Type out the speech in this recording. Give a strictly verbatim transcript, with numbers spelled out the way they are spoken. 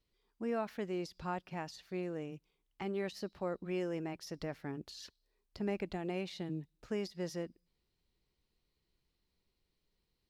We offer these podcasts freely, and your support really makes a difference. To make a donation, please visit